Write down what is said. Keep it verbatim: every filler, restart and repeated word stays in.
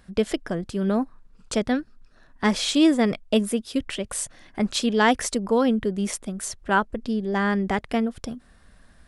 difficult, you know, Chetan, as she is an executrix and she likes to go into these things, property, land, that kind of thing.